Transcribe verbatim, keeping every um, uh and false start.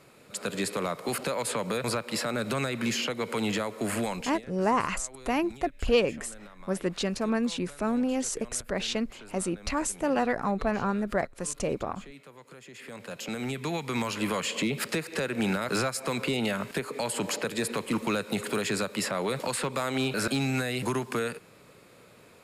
czterdziestolatków, te osoby zapisane do najbliższego poniedziałku włącznie. At last, thank the pigs, was the gentleman's euphonious expression as he tossed the letter open on the breakfast table. To w okresie świątecznym nie byłoby możliwości w tych terminach zastąpienia tych osób czterdziestokilkuletnich, które się zapisały, osobami z innej grupy